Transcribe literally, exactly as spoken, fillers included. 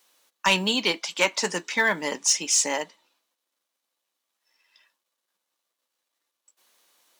"I need it to get to the pyramids," he said.